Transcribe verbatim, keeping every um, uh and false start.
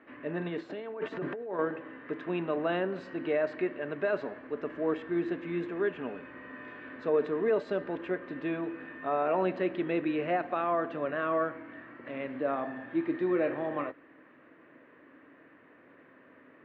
And then you sandwich the board between the lens, the gasket, and the bezel with the four screws that you used originally. So it's a real simple trick to do. Uh, it'll only take you maybe a half hour to an hour, and um, you could do it at home on a